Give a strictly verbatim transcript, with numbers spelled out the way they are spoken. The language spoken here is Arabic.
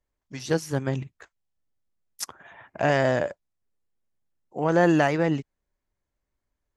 مش ده الزمالك. آه ولا اللعيبة اللي